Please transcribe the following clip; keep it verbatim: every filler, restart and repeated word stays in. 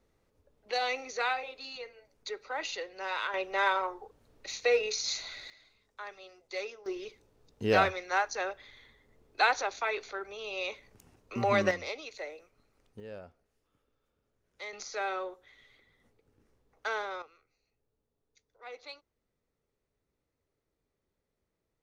the anxiety and depression that I now face, I mean, daily. Yeah. I mean, that's a that's a fight for me more mm-hmm. than anything. Yeah. And so, um, I think